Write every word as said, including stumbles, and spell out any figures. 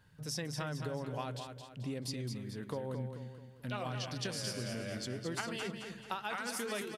At the same time, go and watch the M C U movies, or go and, and watch the Justice League movies. Or, or I mean, I, I just feel like